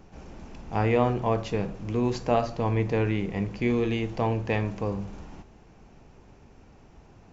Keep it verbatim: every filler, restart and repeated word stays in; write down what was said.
Ion Orchard Blue Stars Dormitory and Kiew Lee Tong Temple